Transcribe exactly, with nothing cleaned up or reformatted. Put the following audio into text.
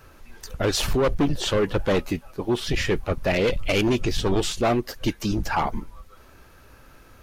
Als Vorbild soll dabei die russische Partei Einiges Russland gedient haben.